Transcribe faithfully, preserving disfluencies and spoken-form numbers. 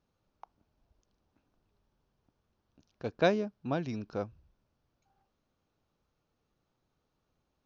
какая малинка